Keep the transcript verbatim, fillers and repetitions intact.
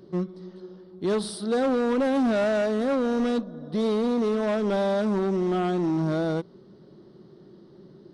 يصلونها يوم الدين وما هم عنها